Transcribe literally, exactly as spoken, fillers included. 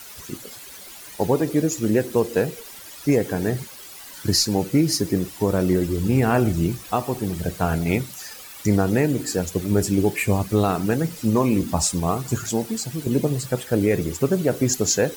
Οπότε ο κύριος Βιλιέ τότε τι έκανε? Χρησιμοποίησε την κοραλιογενή άλγη από την Βρετάνη, την ανέμειξε, ας το πούμε έτσι λίγο πιο απλά, με ένα κοινό λίπασμα και χρησιμοποίησε αυτό το λίπασμα σε κάποιες καλλιέργειες. Τότε διαπίστωσε